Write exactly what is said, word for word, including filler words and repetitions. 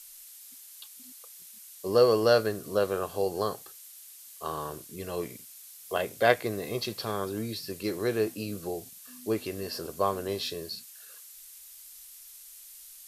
Level eleven, level a whole lump. Um, you know, like back in the ancient times, we used to get rid of evil, wickedness, and abominations